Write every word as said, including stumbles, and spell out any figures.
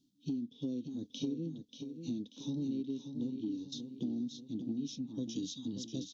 He employed arcaded and colonnaded loggias, domes, and Venetian arches on his best